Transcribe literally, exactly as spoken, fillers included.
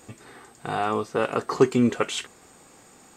uh, with a, a clicking touch screen.